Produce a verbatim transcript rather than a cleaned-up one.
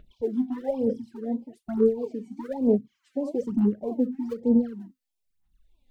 sur du pareil aussi sur l'Inter, sur les Ross, et cetera. Mais je pense que c'est quand même un peu plus atteignable.